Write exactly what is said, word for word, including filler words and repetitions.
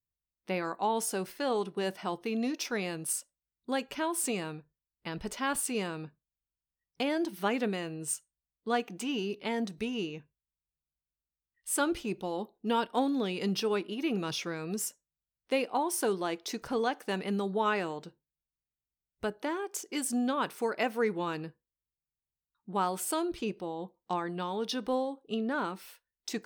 They are also filled with healthy nutrients, like calcium and potassium, and vitamins, like D and B. Some people not only enjoy eating mushrooms, they also like to collect them in the wild. But that is not for everyone. While some people are knowledgeable enough to